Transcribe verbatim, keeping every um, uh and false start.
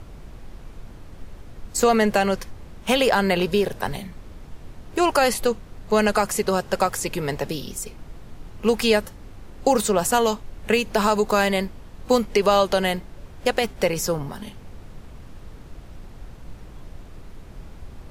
Suomentanut Heli-Anneli Virtanen. Julkaistu vuonna kaksituhattakaksikymmentäviisi. Lukijat Ursula Salo, Riitta Havukainen, Puntti Valtonen ja Petteri Summanen.